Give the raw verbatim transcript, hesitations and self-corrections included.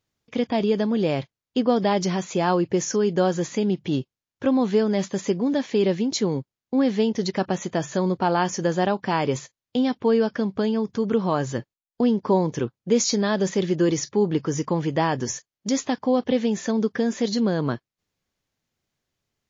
Secretaria da Mulher, Igualdade Racial e Pessoa Idosa C M P, promoveu nesta segunda-feira vinte e um, um evento de capacitação no Palácio das Araucárias, em apoio à campanha Outubro Rosa. O encontro, destinado a servidores públicos e convidados, destacou a prevenção do câncer de mama,